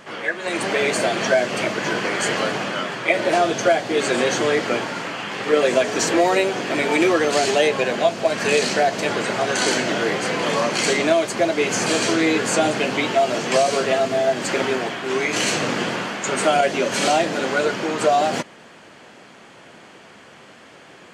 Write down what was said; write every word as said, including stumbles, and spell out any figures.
Everything's based on track temperature, basically, and how the track is initially, but really, like this morning, I mean, we knew we were going to run late, but at one point today, the track temp is one hundred thirty degrees. So you know it's going to be slippery, the sun's been beating on the rubber down there, and it's going to be a little gooey. So it's not ideal. Tonight, when the weather cools off,